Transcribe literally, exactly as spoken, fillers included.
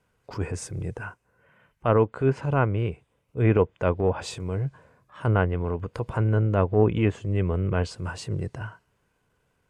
구했습니다. 바로 그 사람이 의롭다고 하심을 하나님으로부터 받는다고 예수님은 말씀하십니다.